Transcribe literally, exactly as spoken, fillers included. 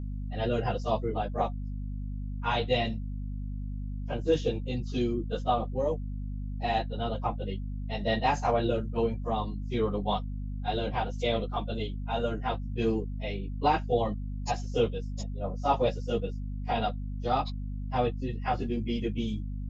and I learned how to solve real-life problems. I then transitioned into the startup world at another company. And then that's how I learned going from zero to one. I learned how to scale the company. I learned how to build a platform as a service, and, you know, software as a service kind of job, how to, how to do B two B